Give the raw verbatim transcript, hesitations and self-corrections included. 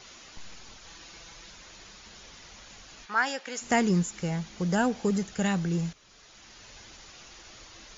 Майя Кристалинская. Куда уходят корабли?